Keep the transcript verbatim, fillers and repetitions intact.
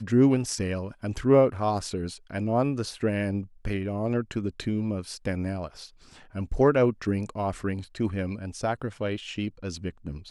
drew in sail, and threw out hawsers, and on the strand paid honour to the tomb of Sthenelus, and poured out drink offerings to him, and sacrificed sheep as victims.